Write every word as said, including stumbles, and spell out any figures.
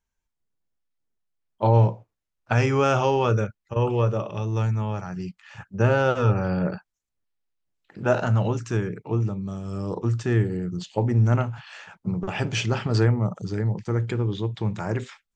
اه ايوه، هو ده هو ده، الله ينور عليك. ده لا، انا قلت قلت لما قلت لاصحابي ان انا ما بحبش اللحمه، زي ما زي ما قلت لك كده بالظبط، وانت عارف.